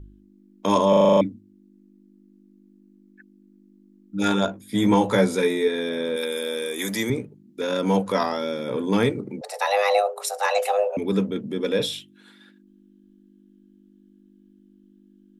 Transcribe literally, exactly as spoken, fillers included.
اه اه. لا لا، في موقع زي آه، يوديمي. ده موقع آه، اونلاين بتتعلم عليه، والكورسات عليه كمان موجودة ب- ببلاش.